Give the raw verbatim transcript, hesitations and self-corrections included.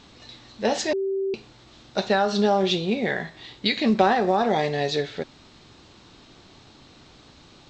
That's going to be a thousand dollars a year. You can buy a water ionizer for